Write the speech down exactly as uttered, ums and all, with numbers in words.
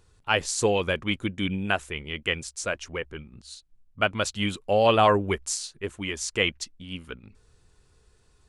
I saw that we could do nothing against such weapons, but must use all our wits if we escaped even.